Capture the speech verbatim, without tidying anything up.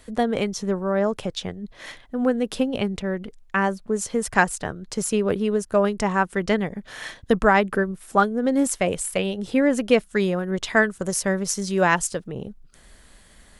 them into the royal kitchen, and when the king entered, as was his custom, to see what he was going to have for dinner, the bridegroom flung them in his face, saying, "Here is a gift for you in return for the services you asked of me."